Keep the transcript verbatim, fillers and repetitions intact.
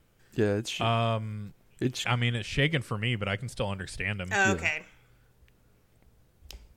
Yeah, it's sh- um, it's. I mean, it's shaken for me, but I can still understand him. Oh, okay.